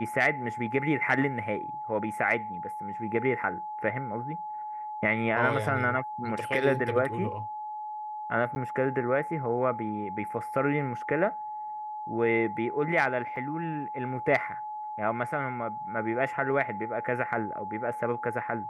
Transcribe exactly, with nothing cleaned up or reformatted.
بيساعد، مش بيجيب لي الحل النهائي، هو بيساعدني بس مش بيجيب لي الحل. فاهم قصدي؟ يعني انا اه مثلا انا يعني في متخيل مشكله اللي انت بتقوله، دلوقتي، اه. انا في مشكله دلوقتي هو بي بيفسر لي المشكله وبيقول لي على الحلول المتاحه. يعني مثلا ما ما بيبقاش حل واحد، بيبقى كذا حل، او بيبقى السبب كذا حل.